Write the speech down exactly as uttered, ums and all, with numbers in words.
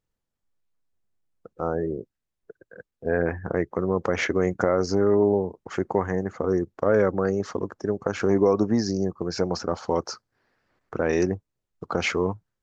Aí, é, aí quando meu pai chegou em casa, eu fui correndo e falei, pai, a mãe falou que teria um cachorro igual ao do vizinho. Comecei a mostrar foto pra ele, do cachorro.